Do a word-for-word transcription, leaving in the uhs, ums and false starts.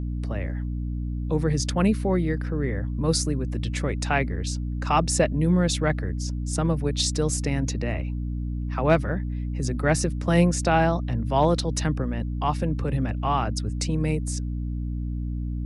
player. Over his twenty-four-year career, mostly with the Detroit Tigers, Cobb set numerous records, some of which still stand today. However, his aggressive playing style and volatile temperament often put him at odds with teammates